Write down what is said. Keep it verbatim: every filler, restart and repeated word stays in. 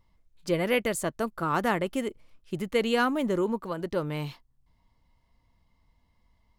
Generator சத்தம் காத அடைக்குது, இது தெரியாம இந்த ரூமுக்கு வந்துட்டோமே.